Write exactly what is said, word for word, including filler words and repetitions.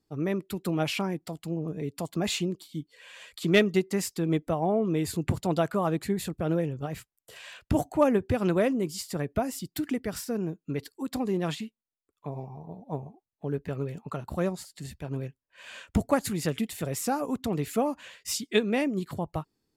même tonton machin et tonton et tante machine qui qui même détestent mes parents, mais sont pourtant d'accord avec eux sur le Père Noël. Bref. Pourquoi le Père Noël n'existerait pas si toutes les personnes mettent autant d'énergie en, en, en le Père Noël, en la croyance de ce Père Noël? Pourquoi tous les adultes feraient ça, autant d'efforts, si eux-mêmes n'y croient pas?